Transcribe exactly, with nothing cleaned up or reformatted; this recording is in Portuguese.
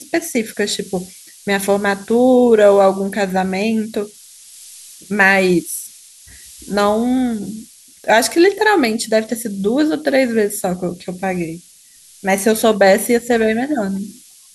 específicas, tipo minha formatura ou algum casamento, mas não. Eu acho que literalmente deve ter sido duas ou três vezes só que eu, que eu paguei. Mas se eu soubesse, ia ser bem melhor, né?